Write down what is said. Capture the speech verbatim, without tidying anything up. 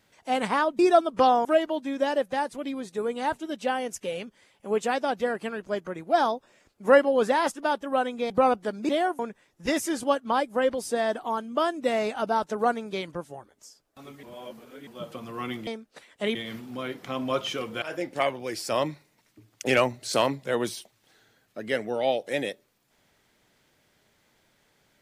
And how beat on the bone Vrabel do that if that's what he was doing after the Giants game, in which I thought Derrick Henry played pretty well. Vrabel was asked about the running game, brought up the mid-air. This is what Mike Vrabel said on Monday about the running game performance. On the uh, he left on the running game. And he, game. Mike, how much of that? I think probably some. You know, some. There was, again, we're all in it.